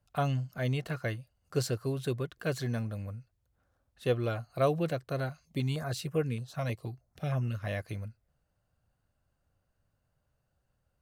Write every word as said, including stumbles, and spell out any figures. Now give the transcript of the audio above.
आं आइनि थाखाय गोसोखौ जोबोद गाज्रि नांदोंमोन, जेब्ला रावबो डाक्टारा बिनि आसिफोरनि सानायखौ फाहामनो हायाखैमोन।